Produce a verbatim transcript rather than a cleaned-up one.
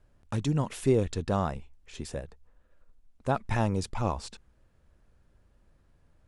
"I do not fear to die," she said. "That pang is past.